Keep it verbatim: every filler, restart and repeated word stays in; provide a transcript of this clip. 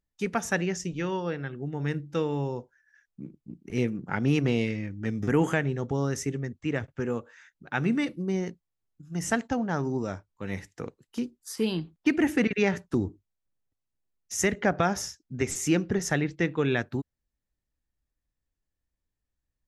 ¿qué pasaría si yo en algún momento, eh, a mí me, me embrujan y no puedo decir mentiras, pero a mí me, me, me salta una duda con esto. ¿Qué, Sí. qué preferirías tú? ¿Ser capaz de siempre salirte con la tuya